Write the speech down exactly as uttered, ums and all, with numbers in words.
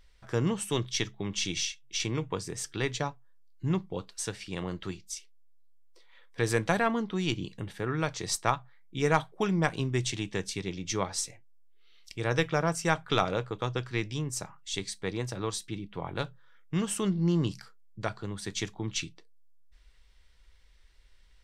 Dacă nu sunt circumciși și nu păzesc legea, nu pot să fie mântuiți. Prezentarea mântuirii în felul acesta era culmea imbecilității religioase. Era declarația clară că toată credința și experiența lor spirituală nu sunt nimic dacă nu se circumcid.